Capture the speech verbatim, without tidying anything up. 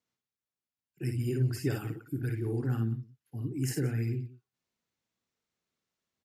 Regierungsjahr über Joram von Israel.